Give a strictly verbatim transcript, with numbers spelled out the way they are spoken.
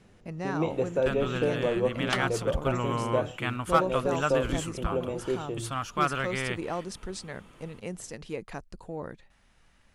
And now, Intendo delle, dei miei ragazzi per quello che hanno fatto al di là del risultato. Ho visto una squadra che